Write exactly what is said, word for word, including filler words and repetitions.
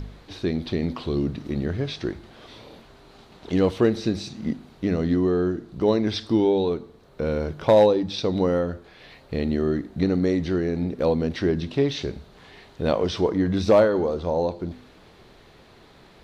thing to include in your history. You know, for instance, you, you know, you were going to school, uh, college somewhere, and you were going to major in elementary education. And that was what your desire was all up in